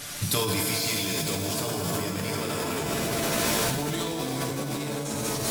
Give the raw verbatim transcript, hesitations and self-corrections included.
Todo difícil de Don Gustavo, bienvenido a la